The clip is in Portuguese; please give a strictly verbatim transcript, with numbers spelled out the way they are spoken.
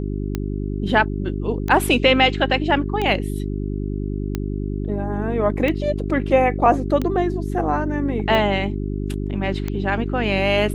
Já, assim, tem médico até que já me conhece. Ah, eu acredito, porque é quase todo mês você lá, né, amiga? É, tem médico que já me conhece.